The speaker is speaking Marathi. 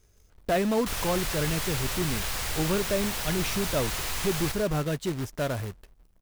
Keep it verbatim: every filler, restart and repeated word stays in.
टाइमआउट कॉल करण्याच्या हेतूने ओव्हरटाइम आणि शूटआउट हे दुसऱ्या भागाचे विस्तार आहेत.